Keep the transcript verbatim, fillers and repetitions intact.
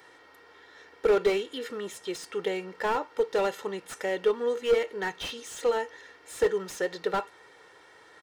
Prodej i v místě Studénka po telefonické domluvě na čísle sedm set dva.